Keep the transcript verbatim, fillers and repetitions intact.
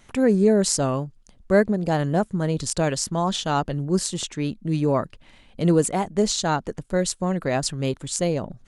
After a year or so, Bergman got enough money to start a small shop in Wooster Street, New York, and it was at this shop that the first phonographs were made for sale.